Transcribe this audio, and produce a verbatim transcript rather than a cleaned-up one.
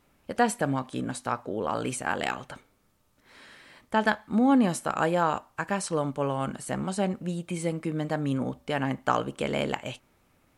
Ja tästä mua kiinnostaa kuulla lisää Lealta. Täältä Muoniosta ajaa Äkäslompoloon semmoisen viitisenkymmentä minuuttia näin talvikeleillä ehkä.